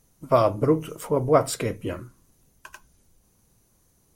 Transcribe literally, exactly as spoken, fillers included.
Wa't brûkt foar boadskipjen?